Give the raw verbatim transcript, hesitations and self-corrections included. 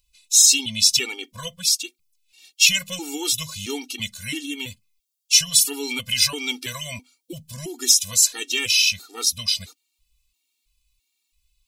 с синими стенами пропасти, черпал воздух емкими крыльями, чувствовал напряженным пером упругость восходящих воздушных.